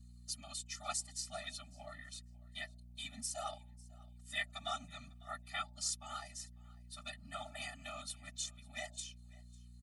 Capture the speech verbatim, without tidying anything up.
his most trusted slaves and warriors. Yet, even so, thick among them are countless spies, so that no man knows which be which.